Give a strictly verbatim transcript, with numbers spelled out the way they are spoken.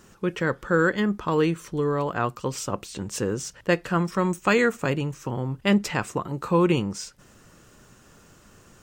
which are per- and polyfluoroalkyl substances that come from firefighting foam and Teflon coatings.